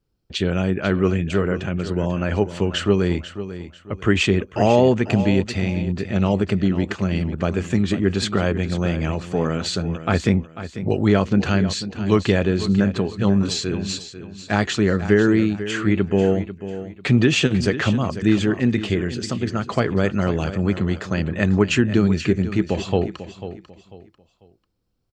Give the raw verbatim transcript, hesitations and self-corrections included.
And I, I really enjoyed our time as well, and I hope folks really appreciate all that can be attained and all that can be reclaimed by the things that you're describing and laying out for us. And I think what we oftentimes look at as mental illnesses actually are very treatable conditions that come up. These are indicators that something's not quite right in our life, and we can reclaim it. And what you're doing is giving people hope.